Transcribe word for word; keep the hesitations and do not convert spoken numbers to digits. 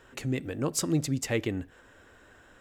commitment, not something to be taken